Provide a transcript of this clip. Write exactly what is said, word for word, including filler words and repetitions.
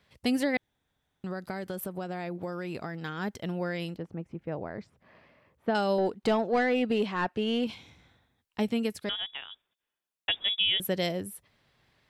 Things are regardless of whether I worry or not, and worrying just makes you feel worse. So don't worry, be happy. I think it's great as it is.